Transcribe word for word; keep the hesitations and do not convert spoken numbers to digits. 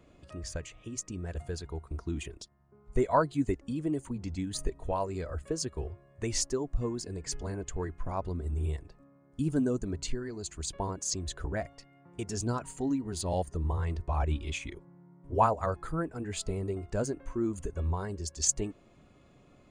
making such hasty metaphysical conclusions. They argue that even if we deduce that qualia are physical, they still pose an explanatory problem in the end. Even though the materialist response seems correct, it does not fully resolve the mind-body issue. While our current understanding doesn't prove that the mind is distinct